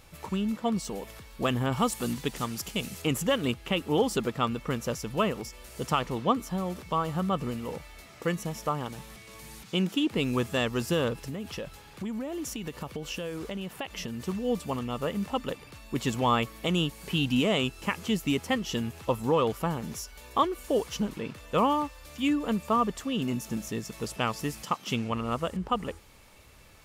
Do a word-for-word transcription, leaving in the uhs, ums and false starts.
Queen Consort when her husband becomes king. Incidentally, Kate will also become the Princess of Wales, the title once held by her mother-in-law, Princess Diana. In keeping with their reserved nature, we rarely see the couple show any affection towards one another in public, which is why any P D A catches the attention of royal fans. Unfortunately, there are few and far between instances of the spouses touching one another in public.